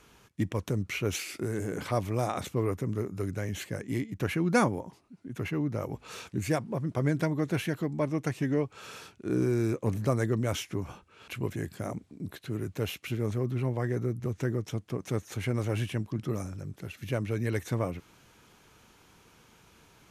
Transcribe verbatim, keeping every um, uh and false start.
i potem przez Hawla, a z powrotem do, do Gdańska. I, I to się udało. I to się udało. Więc ja pamiętam go też jako bardzo takiego y, oddanego miastu człowieka, który też przywiązał dużą wagę do, do tego, co, to, co, co się nazywa życiem kulturalnym. Też widziałem, że nie lekceważył.